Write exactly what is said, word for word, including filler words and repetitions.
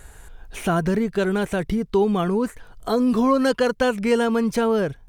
सादरीकरणासाठी तो माणूस अंघोळ न करताच गेला मंचावर.